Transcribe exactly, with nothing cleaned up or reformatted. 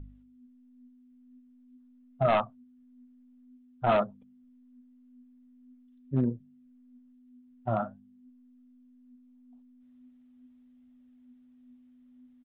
हाँ हाँ। हम्म। हाँ